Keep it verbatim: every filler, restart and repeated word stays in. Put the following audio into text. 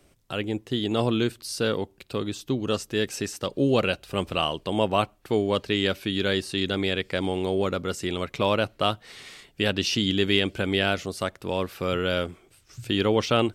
Argentina har lyft sig och tagit stora steg sista året framförallt. De har varit tvåa, trea, fyra i Sydamerika i många år där Brasilien har varit klar detta. Vi hade Chile V M-premiär som sagt var för eh, fyra år sedan.